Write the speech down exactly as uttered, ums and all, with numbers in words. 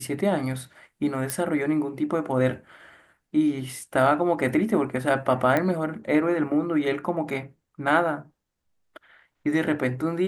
siete años y no desarrolló ningún tipo de poder. Y estaba como que triste porque, o sea, el papá es el mejor héroe del mundo y él como que nada. Y de repente un día